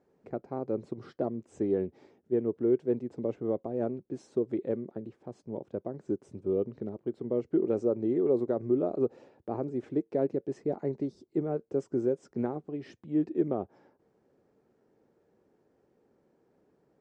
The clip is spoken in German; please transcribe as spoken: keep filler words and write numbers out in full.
Katar dann zum Stamm zählen. Wäre nur blöd, wenn die zum Beispiel bei Bayern bis zur W M eigentlich fast nur auf der Bank sitzen würden. Gnabry zum Beispiel oder Sané oder sogar Müller. Also bei Hansi Flick galt ja bisher eigentlich immer das Gesetz, Gnabry spielt immer.